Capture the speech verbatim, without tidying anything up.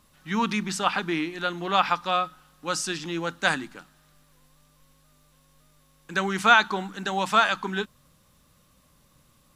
يودي بصاحبه إلى الملاحقة والسجن والتهلكة. إن وفائكم إن وفائكم